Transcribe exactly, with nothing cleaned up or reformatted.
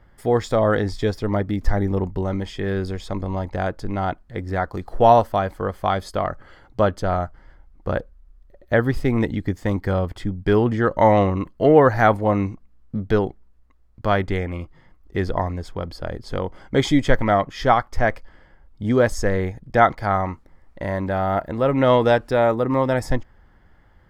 Four star is just there might be tiny little blemishes or something like that to not exactly qualify for a five star. But uh, but everything that you could think of to build your own or have one built by Danny is on this website. So make sure you check them out, shock tech U S A dot com, and uh, and let them know that uh, let them know that I sent you.